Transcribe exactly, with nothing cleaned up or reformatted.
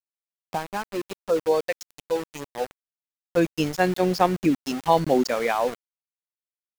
大家未必去過的士都見到，去健身中心跳健康舞就有。